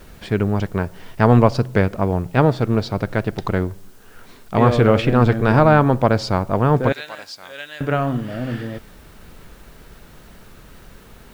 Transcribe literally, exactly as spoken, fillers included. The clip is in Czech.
Přijde domů a řekne, já mám dvacet pět a on, já mám sedmdesát, tak já tě pokryju. A on ještě další den řekne, hele, já mám padesát a on já mám padesát. Brown, ne?